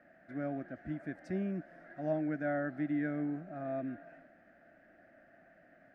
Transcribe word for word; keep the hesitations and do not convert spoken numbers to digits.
as well with the P fifteen, along with our video um,